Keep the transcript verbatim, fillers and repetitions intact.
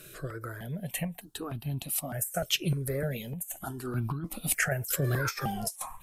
program attempted to identify such invariants under a group of transformations.